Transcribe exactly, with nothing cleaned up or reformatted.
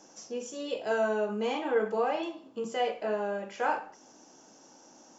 you see a man or a boy inside a truck